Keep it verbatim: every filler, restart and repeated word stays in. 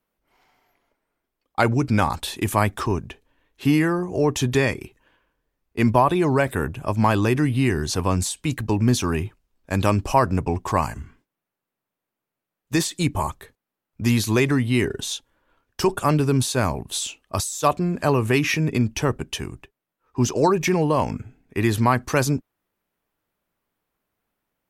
I would not, if I could, here or today, embody a record of my later years of unspeakable misery and unpardonable crime. This epoch, these later years, took unto themselves a sudden elevation in turpitude, whose origin alone it is my present